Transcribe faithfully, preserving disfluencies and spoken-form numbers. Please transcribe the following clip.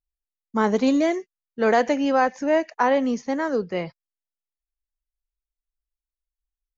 Madrilen lorategi batzuek haren izena dute.